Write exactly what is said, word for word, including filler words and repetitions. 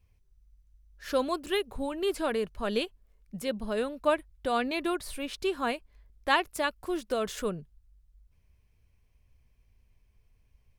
সমুদ্রে ঘূর্ণিঝড়ের ফলে, যে ভয়ঙ্কর টর্নেডোর সৃষ্টি হয়, তার চাক্ষুষ দর্শন